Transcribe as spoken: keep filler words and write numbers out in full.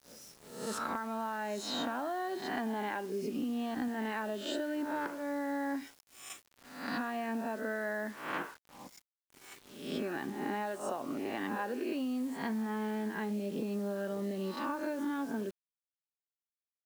caramelized shallot, and then I added the zucchini, and then I added chili powder, cayenne pepper, cumin, and I added salt in the beginning. I added the beans, and then I'm making little mini tacos now, so I'm just